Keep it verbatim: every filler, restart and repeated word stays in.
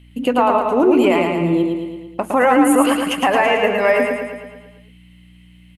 كده على طول يعني. فرنسا كالعادة دلوقتي.